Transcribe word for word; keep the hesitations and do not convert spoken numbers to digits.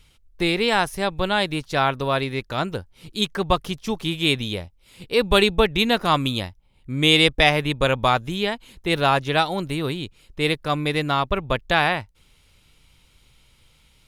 तेरे आसेआ बनाई दी चारदोआरी दी कंध इक बक्खी झुकी गेदी ऐ। एह् बड़ी बड्डी नाकामी ऐ, मेरे पैहे दी बर्बादी ऐ ते राजड़ा होंदे होई तेरे कम्मै दे नांऽ पर बट्टा ऐ।